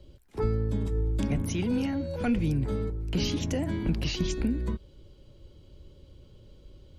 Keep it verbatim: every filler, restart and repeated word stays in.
Erzähl mir von Wien. Geschichte und Geschichten